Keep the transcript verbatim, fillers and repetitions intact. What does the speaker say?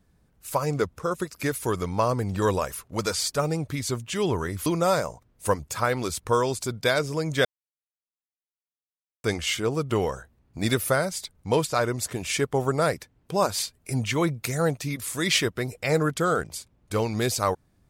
Find the perfect gift for the mom in your life with a stunning piece of jewelry, Blue Nile. From timeless pearls to dazzling gems, things she'll adore. Need it fast? Most items can ship overnight. Plus, enjoy guaranteed free shipping and returns. Don't miss our